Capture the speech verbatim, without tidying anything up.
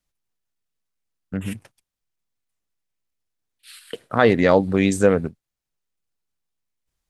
Hı hı. Hayır ya, Oldboy'u izlemedim.